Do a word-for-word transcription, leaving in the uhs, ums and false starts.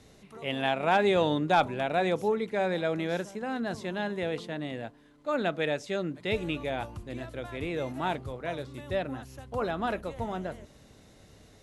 en la radio U N D A P, la radio pública de la Universidad Nacional de Avellaneda, con la operación técnica de nuestro querido Marcos Bralo Cisterna. Hola Marcos, ¿cómo andás?